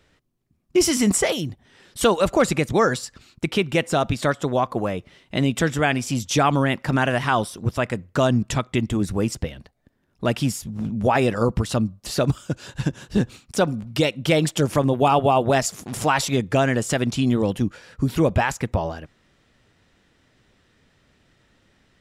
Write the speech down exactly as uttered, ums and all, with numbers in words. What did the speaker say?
This is insane. So, of course, it gets worse. The kid gets up, he starts to walk away, and he turns around, he sees Ja Morant come out of the house with like a gun tucked into his waistband. Like he's Wyatt Earp or some some some ga- gangster from the Wild Wild West flashing a gun at a seventeen-year-old who, who threw a basketball at him.